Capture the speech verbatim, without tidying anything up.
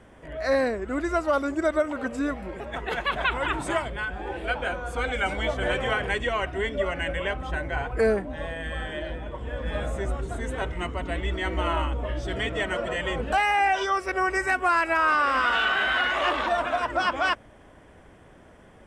Eh, niuliza swali lingine nataka kujibu. Labda swali la mwisho, najua najua watu wengi wanaendelea kushangaa. Eh, sister, sister tunapata lini ama shemeji anakuja lini? Eh, hiyo usiniulize bwana.